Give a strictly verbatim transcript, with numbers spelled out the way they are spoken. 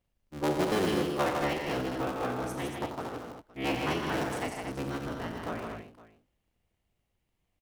বহুতো লোক কৰ্তাই তেওঁলোকৰ কৰ্মচাৰীসকলক ৰেহাই আৰু স্বাস্থ্য বীমা প্ৰদান কৰে।